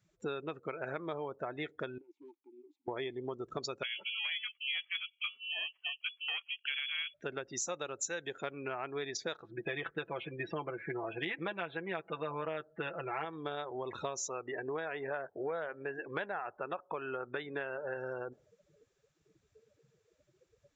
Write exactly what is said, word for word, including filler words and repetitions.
نذكر أهمها هو تعليق الأسبوعية لمدة خمسة أيام التي صدرت سابقا عن والي صفاقس بتاريخ ثلاثة وعشرين ديسمبر ألفين وعشرين، منع جميع التظاهرات العامة والخاصة بأنواعها، ومنع التنقل بين